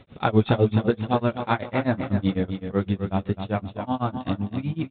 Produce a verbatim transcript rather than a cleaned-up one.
I wish I was a bit taller. I am new. We're getting about to jump on, and we